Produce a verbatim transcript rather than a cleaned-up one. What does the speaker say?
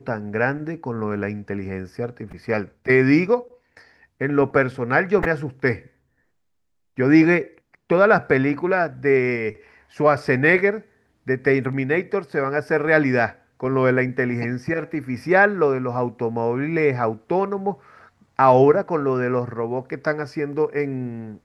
tan grande con lo de la inteligencia artificial. Te digo, en lo personal yo me asusté. Yo dije, todas las películas de Schwarzenegger, de Terminator, se van a hacer realidad con lo de la inteligencia artificial, lo de los automóviles autónomos, ahora con lo de los robots que están haciendo en,